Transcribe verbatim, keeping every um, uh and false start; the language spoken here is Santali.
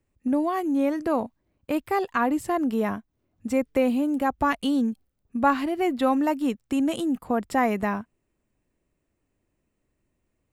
ᱱᱚᱶᱟ ᱧᱮᱞ ᱫᱚ ᱮᱠᱟᱞ ᱟᱹᱲᱤᱥᱟᱱ ᱜᱮᱭᱟ ᱡᱮ ᱛᱮᱦᱮᱧ ᱜᱟᱯᱟ ᱤᱧ ᱵᱟᱦᱨᱮ ᱨᱮ ᱡᱚᱢ ᱞᱟᱹᱜᱤᱫ ᱛᱤᱱᱟᱹᱜ ᱤᱧ ᱠᱷᱚᱨᱪᱟ ᱮᱫᱟ ᱾